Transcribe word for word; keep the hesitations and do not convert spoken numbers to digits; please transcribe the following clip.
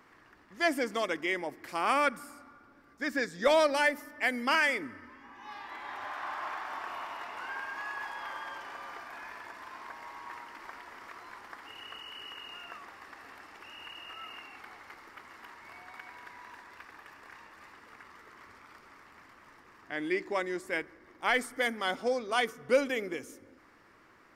This is not a game of cards. This is your life and mine. And Lee Kuan Yew said, I spent my whole life building this.